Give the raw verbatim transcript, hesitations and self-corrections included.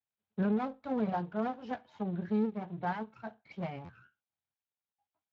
Le menton et la gorge sont gris verdâtre clair.